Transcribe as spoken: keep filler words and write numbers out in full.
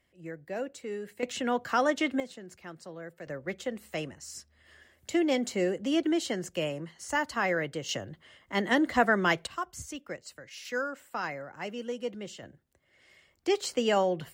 your go-to fictional college admissions counselor for the rich and famous. Tune into The Admissions Game, Satire Edition, and uncover my top secrets for surefire Ivy League admission. Ditch the old